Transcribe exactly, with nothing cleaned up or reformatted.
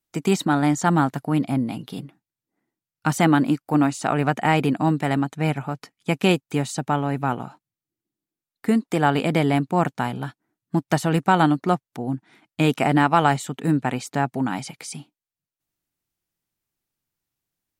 näytti tismalleen samalta kuin ennenkin. Aseman ikkunoissa olivat äidin ompelemat verhot ja keittiössä paloi valo. Kynttilä oli edelleen portailla, mutta se oli palanut loppuun, eikä enää valaissut ympäristöä punaiseksi.